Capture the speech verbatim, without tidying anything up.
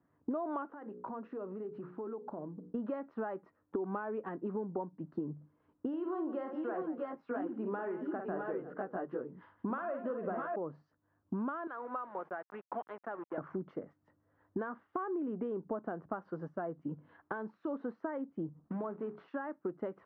No matter the country or village you follow come, e get right to marry and even born pikin. Even gets right, even gets right. If the marriage scatter joy, scatter joy. Marriage don't be by force. Man and woman must agree, come enter with their full chest. Now, family they important part for society, and so society must they try protect